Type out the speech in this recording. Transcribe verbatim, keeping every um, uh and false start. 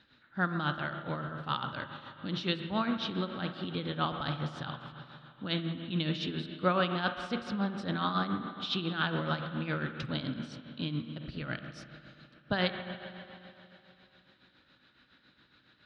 her mother or her father. When she was born, she looked like he did it all by himself. When, you know, she was growing up, six months and on, she and I were like mirror twins in appearance. But